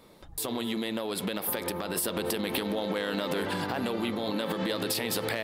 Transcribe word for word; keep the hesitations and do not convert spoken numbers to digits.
Someone you may know has been affected by this epidemic in one way or another. I know we won't never be able to change the past.